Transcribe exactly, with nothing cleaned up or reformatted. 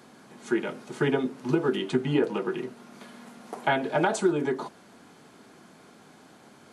freedom, the freedom, liberty, to be at liberty. And, and that's really the